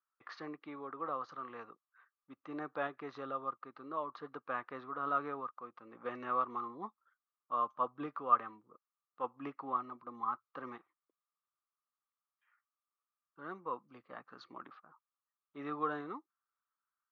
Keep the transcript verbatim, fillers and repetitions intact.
Extend keyword కూడా అవసరం లేదు. వితిన్ ఏ ప్యాకేజ్ ఎలా వర్క్ అవుతుందో అవుట్సైడ్ ద ప్యాకేజ్ కూడా అలాగే వర్క్ అవుతుంది. వెన్ ఎవర్ మనము పబ్లిక్ వాడాము, పబ్లిక్ వాడినప్పుడు మాత్రమే. పబ్లిక్ యాక్సెస్ మోడిఫైయర్ ఇది కూడా నేను